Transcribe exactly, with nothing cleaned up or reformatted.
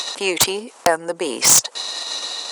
Beauty and the Beast.